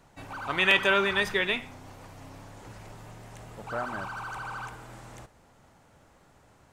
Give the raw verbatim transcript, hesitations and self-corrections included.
A mina entrou ali na esquerda, hein? Acompanhamento.